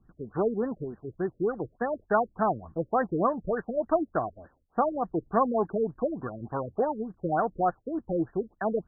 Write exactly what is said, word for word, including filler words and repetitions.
The great increases this year with Stamps dot com. It's like your own personal post office. Sign up with promo code PROGRAM for a four-week trial plus free postage and a